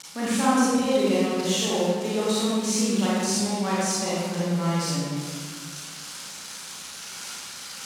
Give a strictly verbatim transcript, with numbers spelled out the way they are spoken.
When Franz appeared again on the shore, the yacht only seemed like a small white speck on the horizon.